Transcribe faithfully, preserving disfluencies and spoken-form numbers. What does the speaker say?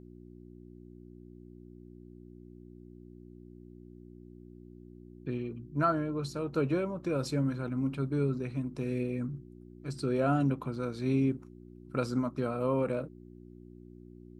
Sí, no, a mí me gusta todo. Yo de motivación me salen muchos videos de gente estudiando, cosas así, frases motivadoras.